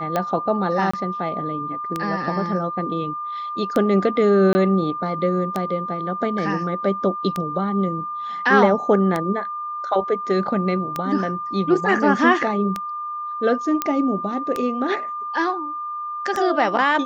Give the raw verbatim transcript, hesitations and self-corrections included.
แล้วเขาก็มาลากฉันค่ะไปอะไรอย่างเงี้ยคืออ่าอ่าแล้วเขาก็ทะเลาะกันเองอีกคนหนึ่งก็เดินหนีไปเดินไปเดินไปแล้วไปไหนรู้ไหมค่ะไปตกอีกหมู่บ้านหนึ่งอ้าวแล้วคนนั้นน่ะเขาไปเจอคนในหมู่บ้านรู้นั้นอีกหรู้มู่บ้านหนึ่จักเหรอคะงซึ่งไกลแล้วซึ่งไกลหมู่บ้านตัวเองมาก อ้าวก็ เธอคือแบบว่าแบบ